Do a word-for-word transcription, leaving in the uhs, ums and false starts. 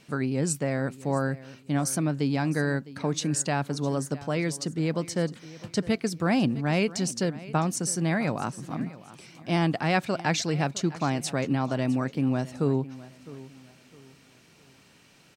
is there for, you know, some of the younger coaching staff as well as the players to be able to to pick his brain, right? Just to bounce a scenario off of him. And I have to actually have two clients right now that I'm working with who